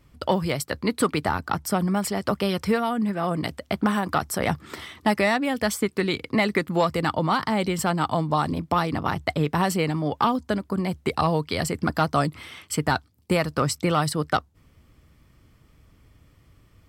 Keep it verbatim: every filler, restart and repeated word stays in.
ohjeistet, että nyt sun pitää katsoa. No mä olin silleen, että okei, että hyvä on, hyvä on, että, että mähän katson. Ja näköjään vielä tässä sitten yli neljäkymmentävuotina oma äidin sana on vaan niin painava, että eipähän siinä muu auttanut kuin netti auki. Ja sitten mä katsoin sitä tiedotustilaisuutta